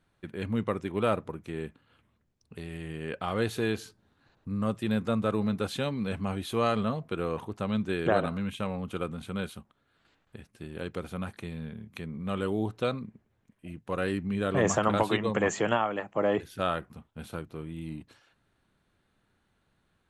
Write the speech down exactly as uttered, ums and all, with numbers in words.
es muy particular porque eh, a veces no tiene tanta argumentación, es más visual, ¿no? Pero justamente, bueno, a Claro. mí me llama mucho la atención eso. Este, hay personas que, que no le gustan y por ahí mira lo Eh, más son un poco clásico. impresionables por ahí. Exacto, exacto. Y